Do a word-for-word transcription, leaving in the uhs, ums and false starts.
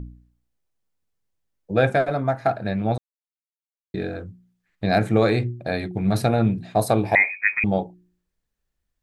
والله فعلا معاك حق، لان معظم يعني عارف اللي هو ايه، آه، يكون مثلا حصل حاجه في الموقف